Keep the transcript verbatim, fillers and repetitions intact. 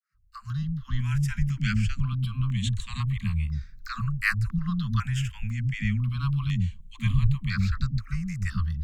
আমার এই পরিবার চালিত ব্যবসাগুলোর জন্য বেশ খারাপই লাগে, কারণ এতগুলো দোকানের সঙ্গে পেরে উঠবে না বলে ওদের হয়তো ব্যবসাটা তুলেই দিতে হবে।